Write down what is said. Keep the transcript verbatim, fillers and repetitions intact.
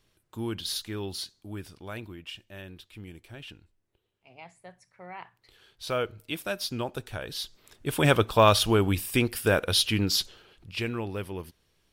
good skills with language and communication. Yes, that's correct. So if that's not the case, if we have a class where we think that a student's general level of